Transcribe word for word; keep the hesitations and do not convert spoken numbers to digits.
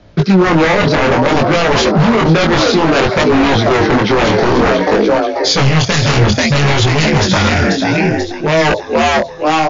fifty-one yards on the ground. You have never seen that a couple years ago from a Georgia. So you're thinking there's a weakness down there? Well, well, well.